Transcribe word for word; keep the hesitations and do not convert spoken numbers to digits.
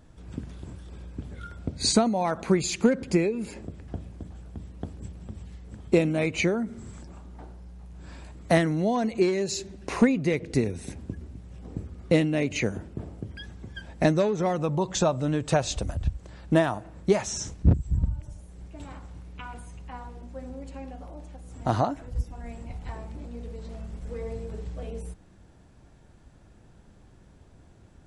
Some are prescriptive in nature, and one is predictive in nature. And those are the books of the New Testament. Now, yes? I was going to ask, um, when we were talking about the Old Testament, uh-huh. I was just wondering, um, in your division, where you would place